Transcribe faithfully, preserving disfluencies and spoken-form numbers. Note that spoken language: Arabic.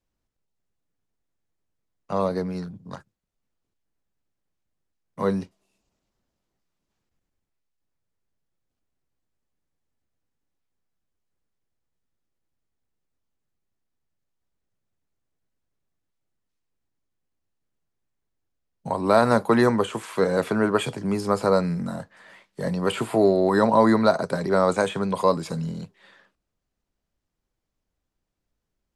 اه جميل والله. قول لي. والله انا كل يوم بشوف آه، فيلم الباشا تلميذ مثلا، آه، يعني بشوفه يوم او يوم لا تقريبا ما بزهقش منه خالص يعني.